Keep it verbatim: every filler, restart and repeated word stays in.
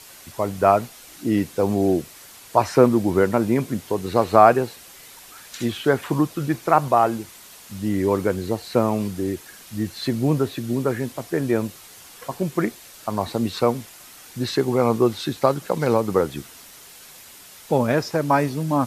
de qualidade e estamos passando o governo a limpo em todas as áreas. Isso é fruto de trabalho, de organização, de, de segunda a segunda a gente está peleando para cumprir a nossa missão de ser governador desse estado, que é o melhor do Brasil. Bom, essa é mais uma